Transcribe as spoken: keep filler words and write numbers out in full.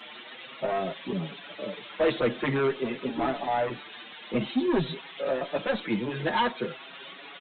uh, you know, uh, Christ-like figure in, in my eyes. And he was uh, a thespian. He was an actor.